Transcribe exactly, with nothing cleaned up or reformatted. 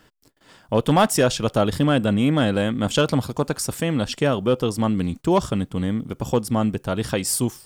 האוטומציה של התהליכים הידניים האלה מאפשרת למחלקות הכספים להשקיע הרבה יותר זמן בניתוח הנתונים ופחות זמן בתהליך האיסוף